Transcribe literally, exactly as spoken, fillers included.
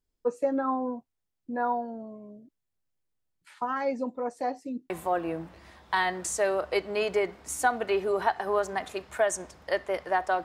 você não, não faz um processo in volume. And so it needed somebody who, who wasn't actually present at the, that